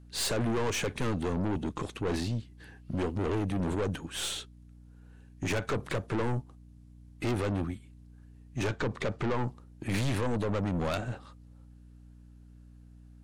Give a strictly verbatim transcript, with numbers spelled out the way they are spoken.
saluant chacun d'un mot de courtoisie, murmuré d'une voix douce. Jacob Kaplan, évanoui. Jacob Kaplan, vivant dans ma mémoire.